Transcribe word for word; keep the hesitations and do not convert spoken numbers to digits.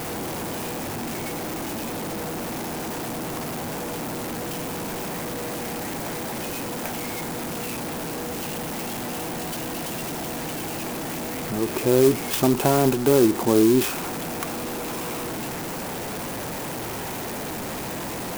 Okay, sometime today, please.